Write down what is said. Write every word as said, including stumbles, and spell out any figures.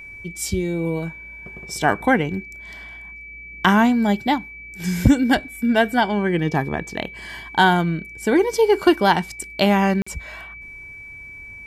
to start recording, I'm like, no, that's, that's not what we're going to talk about today. Um, so we're going to take a quick left, and